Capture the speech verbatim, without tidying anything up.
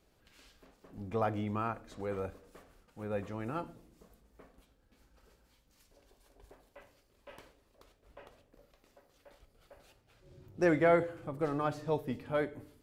gluggy marks where the where they join up. There we go. I've got a nice healthy coat